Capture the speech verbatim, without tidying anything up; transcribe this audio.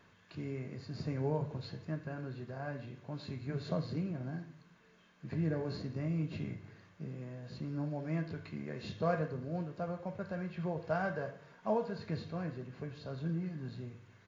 que esse senhor com setenta anos de idade conseguiu sozinho, né, vir ao Ocidente, é, assim, num momento que a história do mundo estava completamente voltada a outras questões. Ele foi para os Estados Unidos e